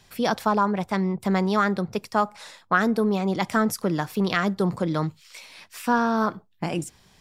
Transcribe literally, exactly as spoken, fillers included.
في أطفال عمرها ثمانية وعندهم تيك توك وعندهم يعني الأكاونتس كلها فيني أعدهم كلهم. ف